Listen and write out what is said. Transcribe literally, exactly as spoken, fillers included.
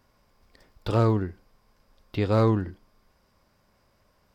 Draoul, ti Raoul.